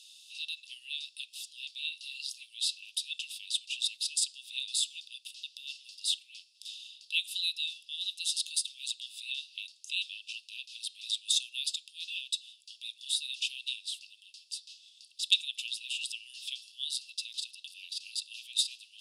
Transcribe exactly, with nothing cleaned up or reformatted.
hidden area in Flyme is the recent apps interface, which is accessible via a swipe up from the bottom of the screen. Thankfully though, all of this is customizable via a theme engine that, as Meizu was so nice to point out, will be mostly in Chinese for the moment. Speaking of translations, there are a few holes in the text of the device, as obviously there